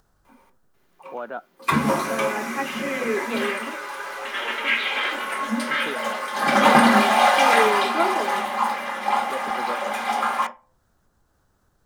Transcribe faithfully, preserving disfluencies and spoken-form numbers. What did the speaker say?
活着。呃，他是演员。是演员。是歌手。